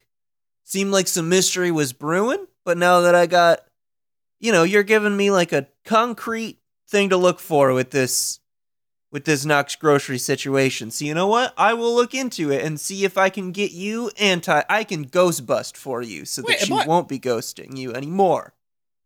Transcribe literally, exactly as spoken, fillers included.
seemed like some mystery was brewing, but now that I got, you know, you're giving me like a concrete thing to look for with this, with this Knox Grocery situation. So you know what? I will look into it and see if I can get you anti, I can ghost bust for you so Wait, that she I... won't be ghosting you anymore.